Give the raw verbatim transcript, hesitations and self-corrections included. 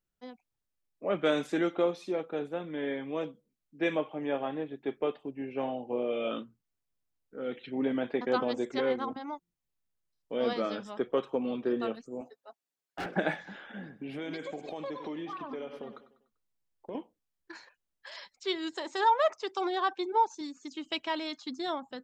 Ouais, ben, c'est le cas aussi à Casa, mais moi, dès ma première année, j'étais pas trop du genre euh, euh, qui voulait À m'intégrer dans des t'investir clubs. énormément. Ouais, Ouais, je ben, vois. c'était pas trop mon Tu délire, tu vois. t'investissais pas. Je Mais venais pour qu'est-ce qui prendre des t'ennuie polices, pas quitter la en fac. vrai? Quoi? Tu c'est c'est normal que tu t'ennuies rapidement si si tu fais qu'aller étudier, en fait.